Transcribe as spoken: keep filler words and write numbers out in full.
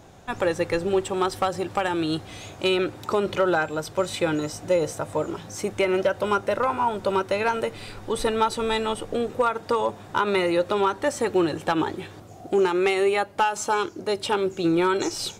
Me parece que es mucho más fácil para mí eh, controlar las porciones de esta forma. Si tienen ya tomate roma o un tomate grande, usen más o menos un cuarto a medio tomate según el tamaño. Una media taza de champiñones.